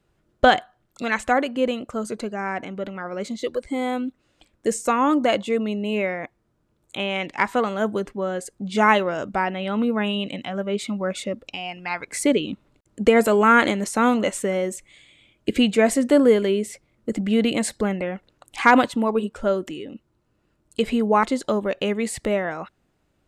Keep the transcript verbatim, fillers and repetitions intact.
But when I started getting closer to God and building my relationship with him, the song that drew me near and I fell in love with was Jireh by Naomi Rain and Elevation Worship and Maverick City. There's a line in the song that says, "If he dresses the lilies with beauty and splendor, how much more will he clothe you? If he watches over every sparrow,